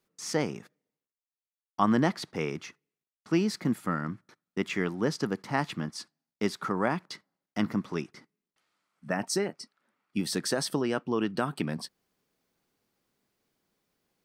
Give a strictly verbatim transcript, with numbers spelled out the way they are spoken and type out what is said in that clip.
Save. On the next page, please confirm that your list of attachments is correct and complete. That's it. You've successfully uploaded documents